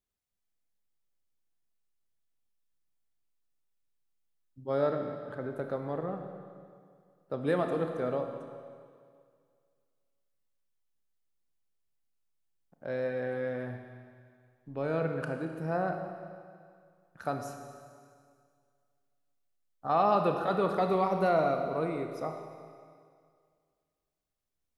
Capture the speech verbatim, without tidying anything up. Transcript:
بايرن خدتها كام مرة؟ طب ليه ما تقول اختيارات؟ آه... بايرن خدتها خمسة. اه، دول خدوا خدوا واحدة قريب، صح.